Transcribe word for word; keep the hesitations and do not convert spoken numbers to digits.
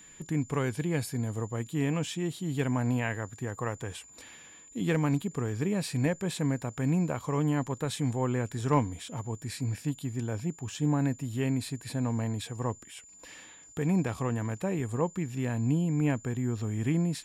Την Προεδρία στην Ευρωπαϊκή Ένωση έχει η Γερμανία, αγαπητοί ακροατές. Η Γερμανική Προεδρία συνέπεσε με τα πενήντα χρόνια από τα συμβόλαια της Ρώμης, από τη συνθήκη δηλαδή που σήμανε τη γέννηση της Ενωμένης Ευρώπης. πενήντα χρόνια μετά η Ευρώπη διανύει μια περίοδο ειρήνης